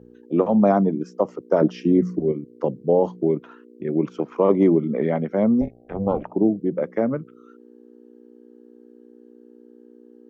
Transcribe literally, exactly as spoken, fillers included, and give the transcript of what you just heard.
اللي هم يعني الاستاف بتاع الشيف والطباخ والسفراجي وال... يعني فاهمني، هم الكرو بيبقى كامل.